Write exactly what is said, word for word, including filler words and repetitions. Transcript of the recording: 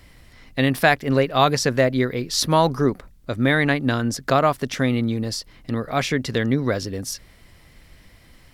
And in fact, in late August of that year, a small group of Maronite nuns got off the train in Eunice and were ushered to their new residence.